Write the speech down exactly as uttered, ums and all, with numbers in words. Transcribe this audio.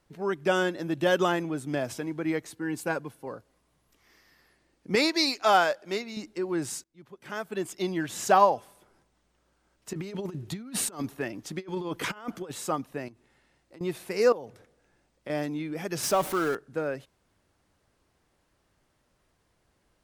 Work done and the deadline was missed. Anybody experienced that before? Maybe, uh, maybe it was you put confidence in yourself to be able to do something, to be able to accomplish something, and you failed, and you had to suffer the